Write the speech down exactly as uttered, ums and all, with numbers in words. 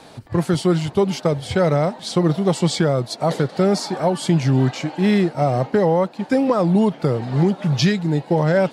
Professores de todo o estado do Ceará, sobretudo associados à FETANSE, ao Sindiúti e à APEOC, tem uma luta muito digna e correta